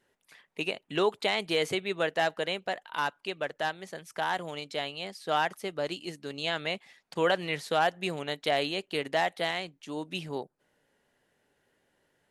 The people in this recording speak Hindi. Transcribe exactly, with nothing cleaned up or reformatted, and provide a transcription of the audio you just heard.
ठीक है, लोग चाहे जैसे भी बर्ताव करें, पर आपके बर्ताव में संस्कार होने चाहिए। स्वार्थ से भरी इस दुनिया में थोड़ा निस्वार्थ भी होना चाहिए, किरदार चाहे जो भी हो।